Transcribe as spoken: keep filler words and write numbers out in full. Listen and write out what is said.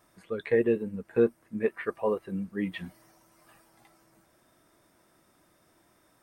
It is located in the Perth Metropolitan Region.